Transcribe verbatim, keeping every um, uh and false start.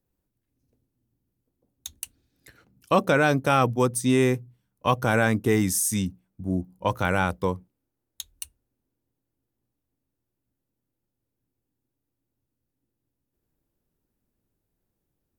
Ọkara nke abụọ tie ọkara nke isii bụ ọkara atọ.